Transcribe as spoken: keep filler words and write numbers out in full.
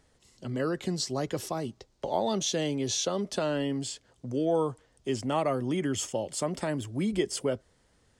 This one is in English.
Americans like a fight. All I'm saying is sometimes war is not our leaders' fault. Sometimes we get swept.